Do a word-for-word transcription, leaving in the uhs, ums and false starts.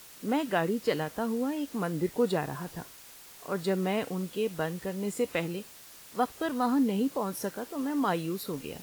मैं गाड़ी चलाता हुआ एक मंदिर को जा रहा था और जब मैं उनके बंद करने से पहले वक्त पर वहां नहीं पहुंच सका तो मैं मायूस हो गया।